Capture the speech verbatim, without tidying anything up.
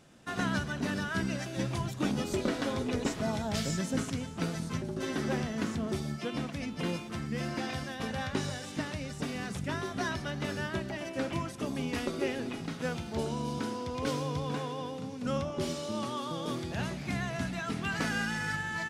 Mañana que te busco y no sé dónde estás. Te necesito sin tus besos. Yo no vivo de ganar a las caricias. Cada mañana que te busco, mi ángel de amor. No, ángel de amor.